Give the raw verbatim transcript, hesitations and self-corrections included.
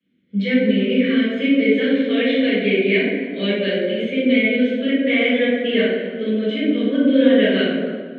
जब मेरे हाथ से पिज़्ज़ा फर्श पर गिर गया और गलती से मैंने उस पर पैर रख दिया तो मुझे बहुत बुरा लगा।